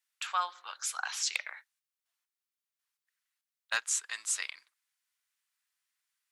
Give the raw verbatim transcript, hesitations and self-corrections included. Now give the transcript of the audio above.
twelve books last year. That's insane.